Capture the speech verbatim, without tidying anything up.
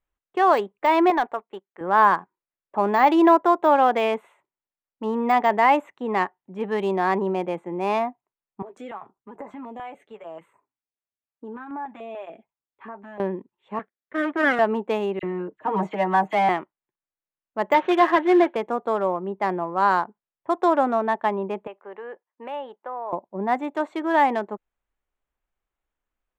今日いっかいめのトピックは、隣のトトロです。みんなが大好きなジブリのアニメですね。もちろん、私も大好きです。今まで多分ひゃっかいぐらいは見ているかもしれません。私が初めてトトロを見たのは、トトロの中に出てくるメイと同じ年ぐらいの時